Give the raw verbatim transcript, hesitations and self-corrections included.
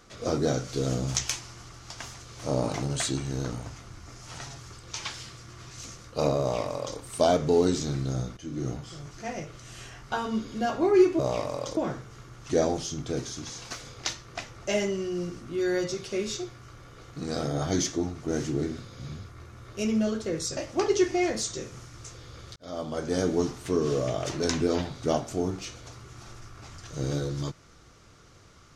I got, uh, uh, let me see here, uh, five boys and uh, two girls. Okay. Um, now, where were you born? Uh, born? Galveston, Texas. And your education? Uh, high school, graduated. Mm-hmm. Any military service? What did your parents do? Uh, my dad worked for uh, Lindell Drop Forge, and my